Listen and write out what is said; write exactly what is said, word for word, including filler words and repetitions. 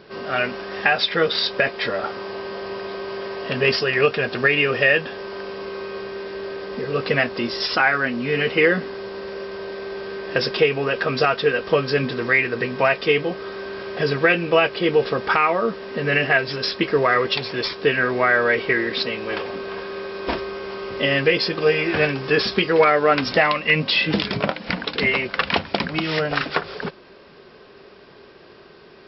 on an Astro Spectra. And basically you're looking at the radio head, you're looking at the siren unit here, has a cable that comes out to it that plugs into the radio, the big black cable. It has a red and black cable for power, and then it has the speaker wire, which is this thinner wire right here you're seeing wiggling. And basically then this speaker wire runs down into a Whelen